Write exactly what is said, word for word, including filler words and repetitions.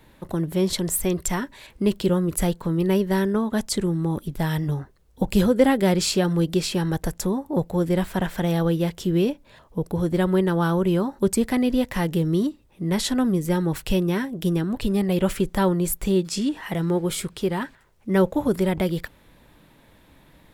Convention Center nĩ kilomita ikũmi na ithano gaturumo ithano. Ukihũthĩra ngari cia mũingĩ cia matatũ, ũkũhũthĩra barabara ya Waiyaki, ũkũhũthĩra mwena wa ũrĩo, ũtuĩkanĩrie Kangemi, National Museum of Kenya, nginya mũkinye Nairobi Town Stage harĩa mũgũcukĩra, na ũkũhũthĩra ndagĩka